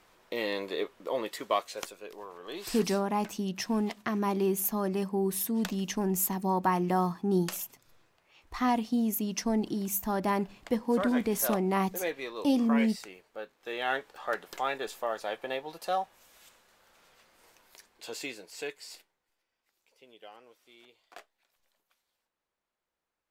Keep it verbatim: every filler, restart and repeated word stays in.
and it, only two box sets of it were released. تجارتی چون عمل صالح و سودی چون ثواب الله نیست. پرهیزی چون ایستادن به حدود سنت علمی but they aren't hard to find as far as I've been able to tell. So season six continued on with the